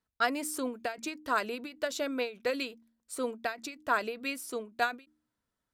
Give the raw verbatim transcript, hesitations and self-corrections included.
आनी सुंगटाची थाली बी तशें मेळटली सुंगटाची थाली बी सुंगटां बी